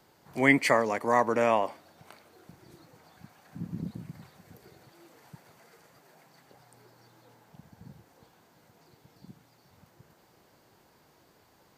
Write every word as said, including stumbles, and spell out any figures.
wing chart like Robert L.